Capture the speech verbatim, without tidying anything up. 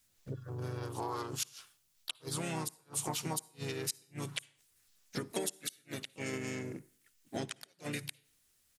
Euh, voilà, t'as raison, hein, franchement, c'est c'est notre. Je pense que c'est notre. euh, En tout cas, dans les